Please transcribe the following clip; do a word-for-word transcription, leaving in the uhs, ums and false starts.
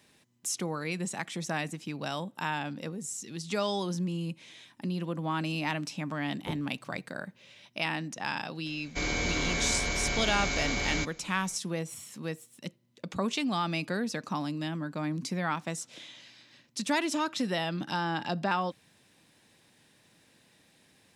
story, this exercise, if you will. Um, it was it was Joel, it was me, Anita Wadhwani, Adam Tamburin, and Mike Riker. And uh, we, we each split up and, and were tasked with, with approaching lawmakers or calling them or going to their office to try to talk to them uh, about